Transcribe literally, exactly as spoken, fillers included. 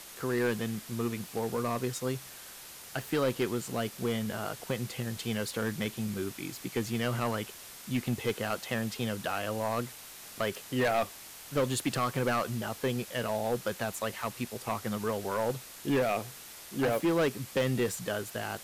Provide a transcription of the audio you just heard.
career and then moving forward, obviously. I feel like it was like when uh, Quentin Tarantino started making movies, because you know how like you can pick out Tarantino dialogue, like yeah, they'll just be talking about nothing at all, but that's like how people talk in the real world. Yeah, yeah. I feel like Bendis does that